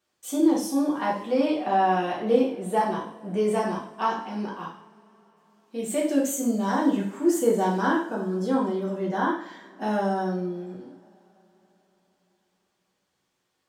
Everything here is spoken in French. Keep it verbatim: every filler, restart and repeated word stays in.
Signes sont appelés euh, les amas, des amas, A M A. Et ces toxines-là, du coup, ces amas, comme on dit en Ayurveda, euh,